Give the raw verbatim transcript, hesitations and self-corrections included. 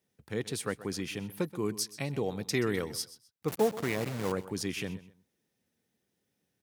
purchase requisition for goods and or materials. Before creating your requisition,